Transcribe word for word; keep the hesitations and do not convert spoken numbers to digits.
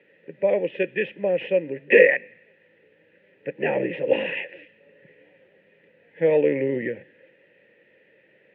The Bible said this my son was dead, but now he's alive. Hallelujah.